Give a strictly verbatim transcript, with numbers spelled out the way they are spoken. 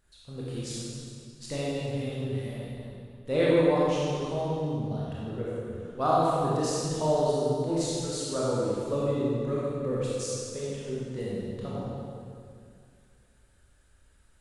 from the casement, standing hand in hand. They were watching the calm moonlight on the river, while from the distant halls of the boisterous revelry floated in broken bursts of faint heard din and tumult.